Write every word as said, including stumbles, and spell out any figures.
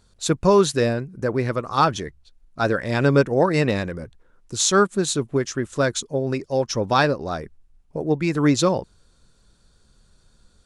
Suppose then that we have an object, either animate or inanimate, the surface of which reflects only ultraviolet light. What will be the result?